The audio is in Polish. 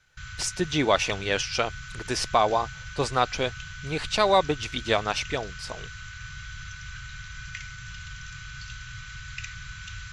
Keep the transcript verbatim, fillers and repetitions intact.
Wstydziła się jeszcze, gdy spała, to znaczy nie chciała być widziana śpiącą.